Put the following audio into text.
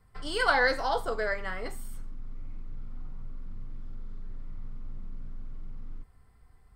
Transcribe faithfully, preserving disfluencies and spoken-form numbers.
Ehlers, also very nice.